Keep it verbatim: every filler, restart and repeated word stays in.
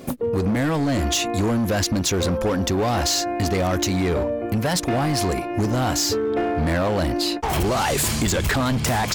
With Merrill Lynch, your investments are as important to us as they are to you. Invest wisely with us. Merrill Lynch. Life is a contact